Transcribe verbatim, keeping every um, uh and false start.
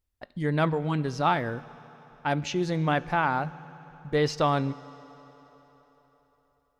your number one desire. I'm choosing my path based on